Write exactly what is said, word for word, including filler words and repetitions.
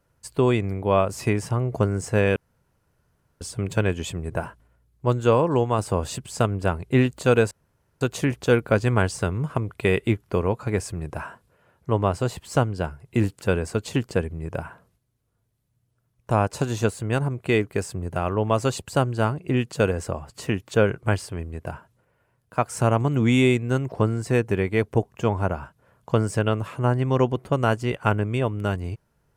그리스도인과 세상 권세 말씀 전해 주십니다. 먼저 로마서 십삼 장 일 절에서 칠 절까지 말씀 함께 읽도록 하겠습니다. 로마서 십삼 장 일 절에서 칠 절입니다. 다 찾으셨으면 함께 읽겠습니다. 로마서 십삼 장 일 절에서 칠 절 말씀입니다. 각 사람은 위에 있는 권세들에게 복종하라. 권세는 하나님으로부터 나지 않음이 없나니